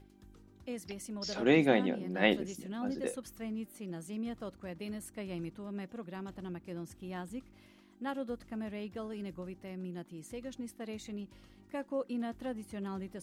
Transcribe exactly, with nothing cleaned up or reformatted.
それ以外にはないですね、マジで。собственици на земјата од која денеска ја емитуваме програмата на македонски јазик, народот Камерејгал и неговите минати и сегашни старешини, како и на традиционалните